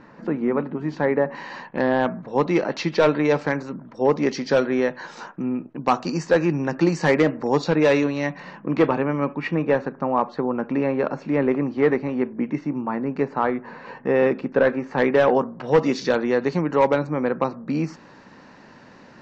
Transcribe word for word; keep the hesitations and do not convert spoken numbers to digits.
तो ये वाली दूसरी साइड है, बहुत ही अच्छी चल रही है फ्रेंड्स, बहुत ही अच्छी चल रही है। बाकी इस तरह की नकली साइडें बहुत सारी आई हुई हैं, उनके बारे में मैं कुछ नहीं कह सकता हूँ आपसे वो नकली हैं या असली हैं, लेकिन ये देखें ये बीटीसी माइनिंग के साइड की तरह की साइड है और बहुत ही अच्छी चल रही है। देखें विड्रॉ बैलेंस में मेरे पास बीस